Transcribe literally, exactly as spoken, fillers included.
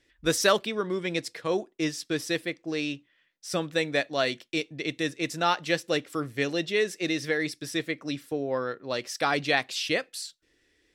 The Selkie removing its coat is specifically something that, like, it it does. It's not just, like, for villages. It is very specifically for, like, Skyjack's ships.